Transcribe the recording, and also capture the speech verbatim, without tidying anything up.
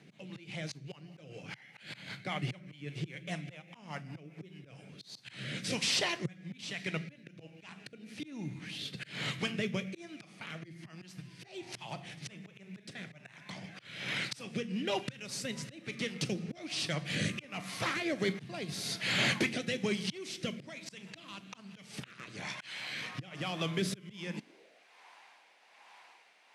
only has one door. God help me in here. And there are no windows. So Shadrach, Meshach, and Abednego got confused. When they were in the fiery furnace, they thought they were in the tabernacle. So with no better sense, they began to worship in a fiery place because they were used to praising God under fire. Y'all are missing me in here.